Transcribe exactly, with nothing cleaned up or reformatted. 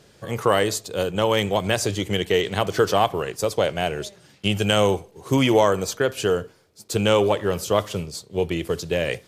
in Christ, uh, knowing what message you communicate and how the church operates. That's why it matters. You need to know who you are in the Scripture to know what your instructions will be for today.